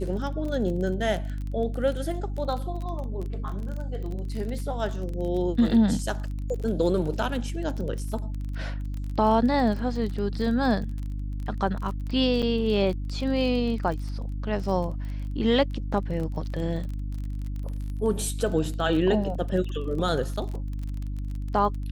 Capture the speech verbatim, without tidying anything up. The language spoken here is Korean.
지금 하고는 있는데 어 그래도 생각보다 손으로 뭐 이렇게 만드는 게 너무 재밌어가지고 응응. 시작했거든. 너는 뭐 다른 취미 같은 거 있어? 나는 사실 요즘은 약간 악기에 취미가 있어. 그래서 일렉 기타 배우거든. 오 진짜 멋있다. 일렉 어, 기타 배운 지 얼마나 됐어? 나